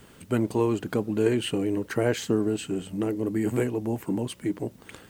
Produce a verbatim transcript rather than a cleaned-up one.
It's been closed a couple days, so, you know, trash service is not going to be available for most people.